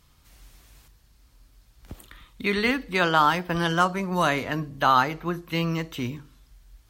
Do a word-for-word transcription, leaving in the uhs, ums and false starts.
You lived your life in a loving way and died with dignity.